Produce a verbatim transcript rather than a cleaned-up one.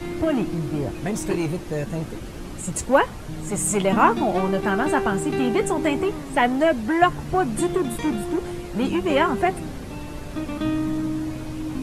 pas les U V A. Même si tu as les vitres teintées. Sais-tu quoi? C'est l'erreur qu'on a tendance à penser que les vitres sont teintées. Ça ne bloque pas du tout, du tout, du tout. Les U V A, en fait,